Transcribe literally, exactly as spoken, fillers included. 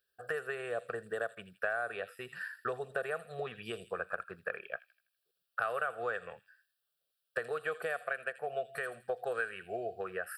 de aprender a pintar y así, lo juntaría muy bien con la carpintería. Ahora, bueno, tengo yo que aprender como que un poco de dibujo y así.